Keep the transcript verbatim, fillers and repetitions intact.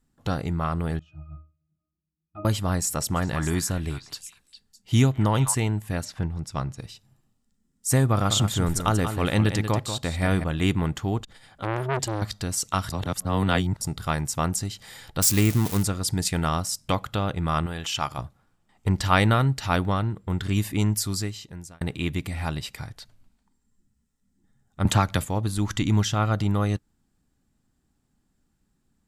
Doktor Emanuel. Aber ich weiß, dass mein Erlöser lebt. Hiob neunzehn, Vers fünfundzwanzig. Sehr überraschend für uns alle vollendete Gott, der Herr über Leben und Tod, am Tag des achten neunzehnhundertdreiundzwanzig das Leben unseres Missionars Doktor Emanuel Scharrer in Tainan, Taiwan und rief ihn zu sich in seine ewige Herrlichkeit. Am Tag davor besuchte Imo Scharrer die neue